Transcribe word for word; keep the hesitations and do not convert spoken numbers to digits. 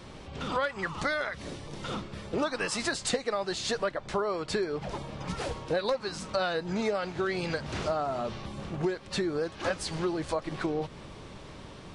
Right in your back. And look at this. He's just taking all this shit like a pro, too. And I love his uh, neon green uh, whip, too. That, that's really fucking cool.